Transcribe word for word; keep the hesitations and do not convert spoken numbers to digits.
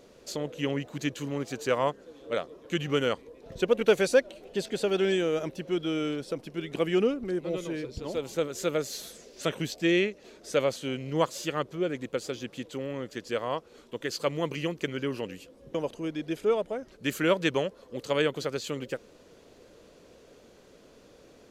Qui ont écouté tout le monde, et cetera. Voilà, que du bonheur. C'est pas tout à fait sec. Qu'est-ce que ça va donner? Un petit peu de, c'est un petit peu gravillonneux, mais bon, non, non, c'est, ça, non ça, ça, ça va s'incruster, ça va se noircir un peu avec des passages des piétons, et cetera. Donc elle sera moins brillante qu'elle ne l'est aujourd'hui. On va retrouver des, des fleurs après? Des fleurs, des bancs. On travaille en concertation avec le quartier.